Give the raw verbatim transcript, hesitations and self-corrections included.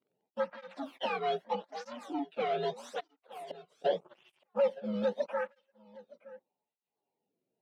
with musical